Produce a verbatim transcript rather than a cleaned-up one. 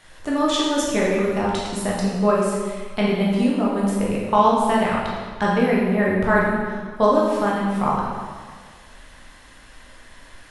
The motion was carried without dissenting voice, and in a few moments they all set out, a very merry party, full of fun and frolic.